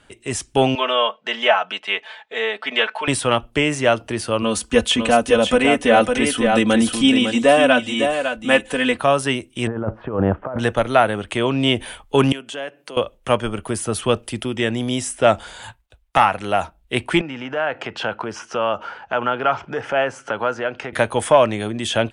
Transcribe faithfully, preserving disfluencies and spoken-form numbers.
espongono degli abiti, eh, quindi alcuni sono appesi, altri sono spiaccicati alla parete, altri su dei manichini. L'idea era di mettere le cose in relazione, a farle parlare, perché ogni, ogni oggetto, proprio per questa sua attitudine animista, parla. E quindi l'idea è che c'è questo, è una grande festa quasi anche cacofonica, quindi c'è anche